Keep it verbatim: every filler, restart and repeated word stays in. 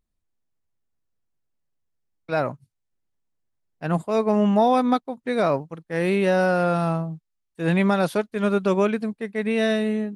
Claro, en un juego como un MOBA es más complicado, porque ahí ya, si tenés mala suerte y no te tocó el ítem que querías,